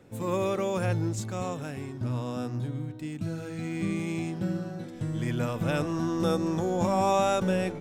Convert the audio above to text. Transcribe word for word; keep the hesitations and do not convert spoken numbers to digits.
för å älska en annan ut i lögn. Lilla vännen och ha mig